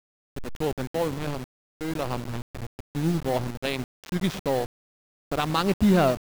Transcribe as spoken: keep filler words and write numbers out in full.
Han går jo med ham, føler ham, han kan vide, hvor han rent psykisk står. Så der er mange af de her